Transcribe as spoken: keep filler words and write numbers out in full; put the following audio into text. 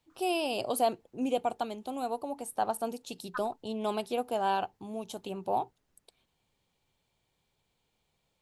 Que, o sea, mi departamento nuevo como que está bastante chiquito y no me quiero quedar mucho tiempo.